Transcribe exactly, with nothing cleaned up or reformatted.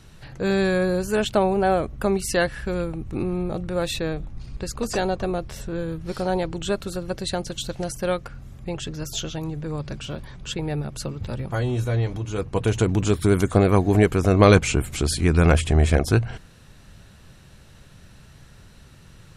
Zresztą na komisjach odbyła się dyskusja na temat wykonania budżetu za dwa tysiące czternasty rok. Większych zastrzeżeń nie było, także przyjmiemy absolutorium. Pani zdaniem budżet, bo to jeszcze budżet, który wykonywał głównie prezydent Malepszyw przez jedenaście miesięcy,